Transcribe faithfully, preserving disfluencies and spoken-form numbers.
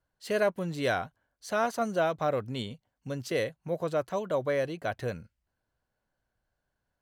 चेरापुन्जीआ सा-सानजा भारतनि मोनसे मख'जाथाव दावबायारि गाथोन।